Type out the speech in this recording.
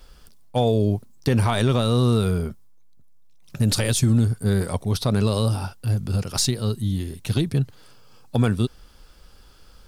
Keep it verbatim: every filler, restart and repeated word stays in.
Og den har allerede, øh, den treogtyvende august, har den allerede øh, hvad hedder det, raseret i Karibien. Og man ved,